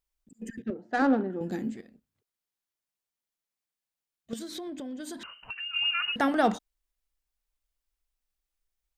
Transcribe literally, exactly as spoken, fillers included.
就走散了那种感觉。不是送终，就是当不了朋